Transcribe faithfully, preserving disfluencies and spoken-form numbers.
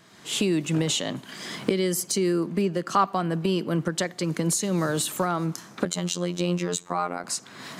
huge mission. It is to be the cop on the beat when protecting consumers from potentially dangerous products.